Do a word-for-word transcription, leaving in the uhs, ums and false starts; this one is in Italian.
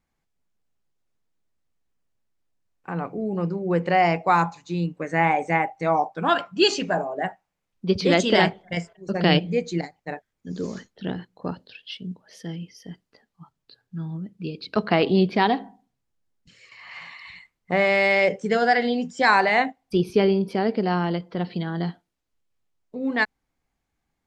Allora, uno, due, tre, quattro, cinque, sei, sette, otto, nove, dieci parole. dieci dieci lettere? lettere, scusami, ok. dieci lettere. due, tre, quattro, cinque, sei, sette, otto, nove, dieci. Ok, iniziale? Eh, ti devo dare l'iniziale? Sì, sia l'iniziale che la lettera finale. Una